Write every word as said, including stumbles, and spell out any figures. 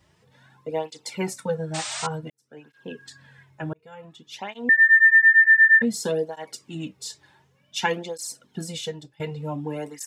We're going to test whether that target's been hit, and we're going to change so that it changes position depending on where this